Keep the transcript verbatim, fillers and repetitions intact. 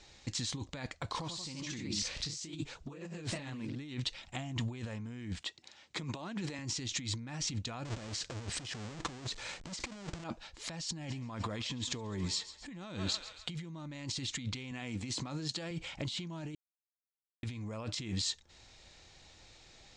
It's just look back across centuries to see where her family lived and where they moved. Combined with Ancestry's massive database of official records, this can open up fascinating migration stories. Who knows? Give your mum Ancestry D N A this Mother's Day and she might even have living relatives.